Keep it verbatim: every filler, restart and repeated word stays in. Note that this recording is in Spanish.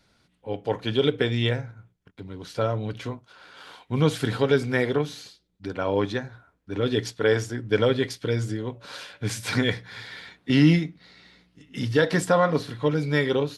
o porque yo le pedía, porque me gustaba mucho, unos frijoles negros de la olla, de la olla express, de, de la olla express, digo, este, y, y ya que estaban los frijoles negros,